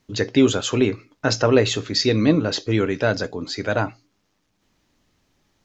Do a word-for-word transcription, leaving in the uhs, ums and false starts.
objectius a assolir, estableix suficientment les prioritats a considerar.